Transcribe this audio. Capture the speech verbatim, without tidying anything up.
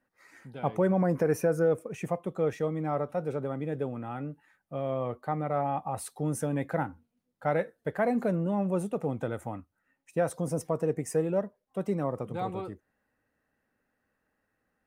Da, Apoi mă mai interesează și faptul că Xiaomi ne-a arătat deja de mai bine de un an uh, camera ascunsă în ecran, care, pe care încă nu am văzut-o pe un telefon. Știi, ascunsă în spatele pixelilor? Tot ei ne-au arătat un da, prototip.